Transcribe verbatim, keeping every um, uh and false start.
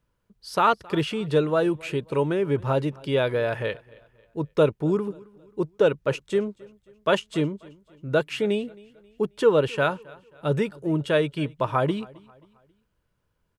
सात कृषि जलवायु क्षेत्रों में विभाजित किया गया है उत्तर पूर्व, उत्तर पश्चिम, पश्चिम, दक्षिणी, उच्च वर्षा, अधिक ऊंचाई की पहाड़ी।